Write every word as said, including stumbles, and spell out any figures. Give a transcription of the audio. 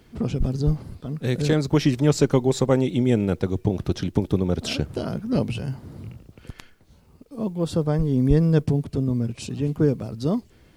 Proszę bardzo. Pan? Chciałem zgłosić wniosek o głosowanie imienne tego punktu, czyli punktu numer trzy. A, tak, dobrze. O głosowanie imienne punktu numer trzy. Dziękuję bardzo.